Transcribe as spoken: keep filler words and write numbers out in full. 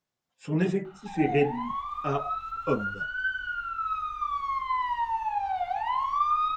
Son effectif est réduit à hommes.